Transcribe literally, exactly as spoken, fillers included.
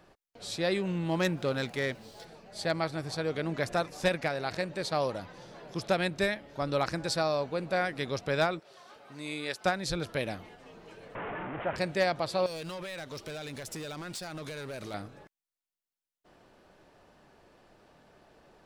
Si hay un momento en el que sea más necesario que nunca estar cerca de la gente es ahora, justamente cuando la gente se ha dado cuenta que Cospedal ni está ni se le espera. Mucha gente ha pasado de no ver a Cospedal en Castilla-La Mancha a no querer verla.